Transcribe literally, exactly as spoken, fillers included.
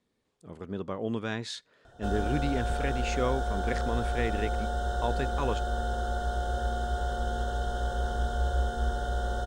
Over het middelbaar onderwijs en de Rudy en Freddy show van Brechtman en Frederik, die altijd alles